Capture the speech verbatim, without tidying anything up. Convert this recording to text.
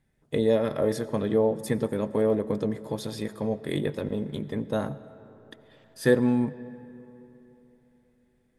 Ella a veces cuando yo siento que no puedo, le cuento mis cosas y es como que ella también intenta ser, mm,